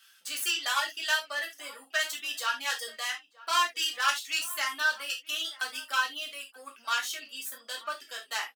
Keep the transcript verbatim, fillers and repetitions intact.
जिसी लाल किला परख दे रूपै च बी जानेआ जंदा ऐ, भारती राश्ट्री सैना दे केईं अधिकारियें दे कोर्ट मार्शल गी संदर्भत करदा ऐ।